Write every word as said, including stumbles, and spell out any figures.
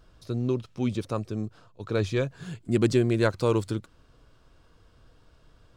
ten nurt pójdzie w tamtym okresie i nie będziemy mieli aktorów, tylko